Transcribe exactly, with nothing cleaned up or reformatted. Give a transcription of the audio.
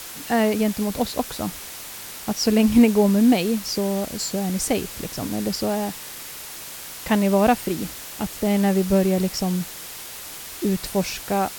är gentemot oss också. Att så länge ni går med mig så, så är ni safe liksom. Eller så är, kan ni vara fri. Att det är när vi börjar liksom utforska